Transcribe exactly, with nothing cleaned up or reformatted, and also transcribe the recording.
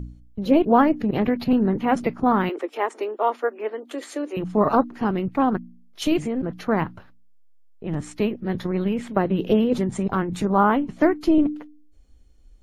J Y P Entertainment has declined the casting offer given to Suzy for upcoming promo, She's in the Trap. In a statement released by the agency on July thirteenth,